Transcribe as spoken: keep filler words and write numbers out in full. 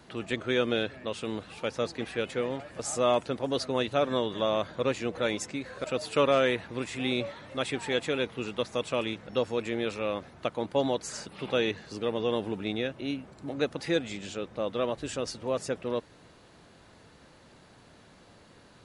Tu dziękujemy naszym szwajcarskim przyjaciołom za tę pomoc humanitarną dla rodzin ukraińskich. Przedwczoraj wrócili nasi przyjaciele, którzy dostarczali do Włodzimierza taką pomoc tutaj zgromadzoną w Lublinie i mogę potwierdzić, że ta dramatyczna sytuacja, którą